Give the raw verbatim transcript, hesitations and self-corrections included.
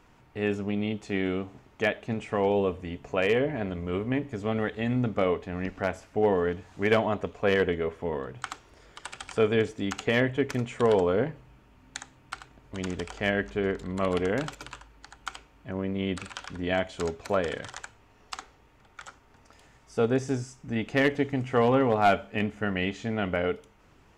is we need to get control of the player and the movement, because when we're in the boat and we press forward, we don't want the player to go forward. So there's the character controller, we need a character motor, and we need the actual player. So this is the character controller will have information about